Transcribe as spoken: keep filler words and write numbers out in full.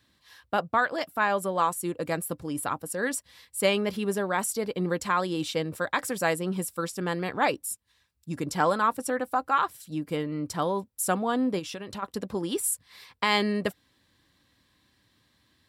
But Bartlett files a lawsuit against the police officers, saying that he was arrested in retaliation for exercising his First Amendment rights. You can tell an officer to fuck off. You can tell someone they shouldn't talk to the police. And the